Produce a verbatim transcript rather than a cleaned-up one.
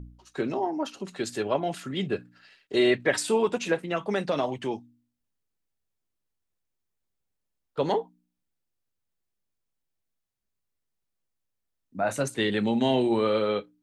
Je trouve que non, moi je trouve que c'était vraiment fluide. Et perso, toi tu l'as fini en combien de temps Naruto? Comment? Bah ça c'était les moments où, euh,